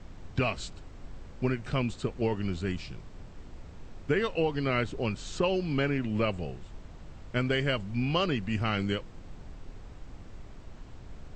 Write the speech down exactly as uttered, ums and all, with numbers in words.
dust when it comes to organization. They are organized on so many levels, and they have money behind their